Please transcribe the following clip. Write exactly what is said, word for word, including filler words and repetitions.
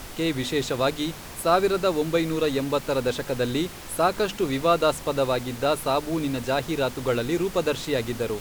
ಕ್ಕೆ ವಿಶೇಷವಾಗಿ ಸಾವಿರದ ಒಂಬೈನೂರ ಎಂಬತ್ತರ ದಶಕದಲ್ಲಿ ಸಾಕಷ್ಟು ವಿವಾದಾಸ್ಪದವಾಗಿದ್ದ ಸಾಬೂನಿನ ಜಾಹೀರಾತುಗಳಲ್ಲಿ ರೂಪದರ್ಶಿಯಾಗಿದ್ದರು.